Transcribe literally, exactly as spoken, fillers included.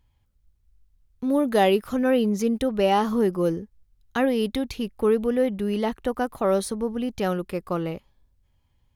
মোৰ গাড়ীখনৰ ইঞ্জিনটো বেয়া হৈ গ'ল আৰু এইটো ঠিক কৰিবলৈ দুই লাখ টকা খৰচ হ'ব বুলি তেওঁলোকে ক'লে।